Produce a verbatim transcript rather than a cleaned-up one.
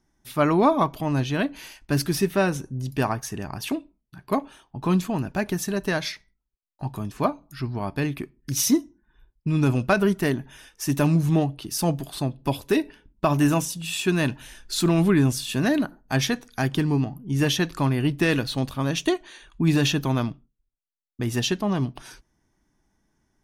falloir apprendre à gérer, parce que ces phases d'hyperaccélération, d'accord, encore une fois, on n'a pas cassé la T H. Encore une fois, je vous rappelle que ici, nous n'avons pas de retail. C'est un mouvement qui est cent pour cent porté par des institutionnels. Selon vous, les institutionnels achètent à quel moment? Ils achètent quand les retails sont en train d'acheter, ou ils achètent en amont? Ben, ils achètent en amont.